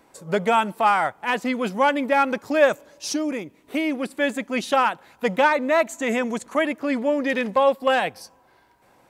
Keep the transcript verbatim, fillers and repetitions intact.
The gunfire. As he was running down the cliff, shooting, he was physically shot. The guy next to him was critically wounded in both legs.